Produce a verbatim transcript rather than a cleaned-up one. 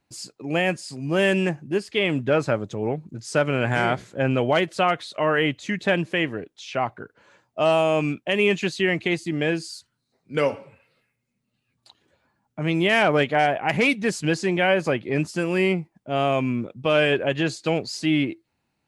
Lance Lynn, this game does have a total. It's seven and a half, and the White Sox are a two ten favorite. Shocker. Um, any interest here in Casey Miz? No. I mean, yeah, like I, I hate dismissing guys like instantly, um, but I just don't see